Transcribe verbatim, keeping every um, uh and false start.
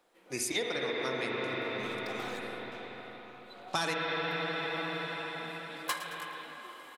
Diciembre normalmente. Pare.